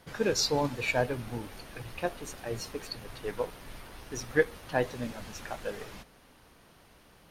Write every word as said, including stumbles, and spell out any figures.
He could have sworn the shadow moved when he kept his eyes fixed on the table, his grip tightening on his cutlery.